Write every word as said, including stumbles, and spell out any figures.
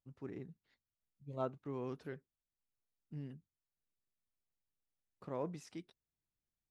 por ele, de um lado pro outro. Hum. Krobs? Que que...